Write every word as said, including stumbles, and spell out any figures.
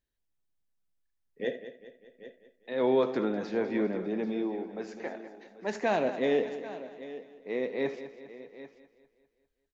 É, é outro, né? Você já viu, né? O dele é meio. Mas, cara, mas, cara é, é, é, é